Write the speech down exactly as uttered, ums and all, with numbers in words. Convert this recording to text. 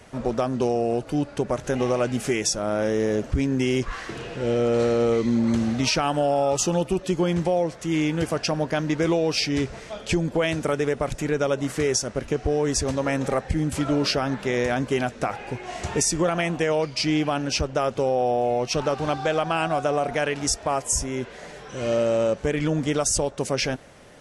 Dando tutto partendo dalla difesa, e quindi ehm, diciamo sono tutti coinvolti, noi facciamo cambi veloci, chiunque entra deve partire dalla difesa perché poi secondo me entra più in fiducia anche, anche in attacco, e sicuramente oggi Ivan ci ha dato, ci ha dato una bella mano ad allargare gli spazi eh, per i lunghi là sotto facendo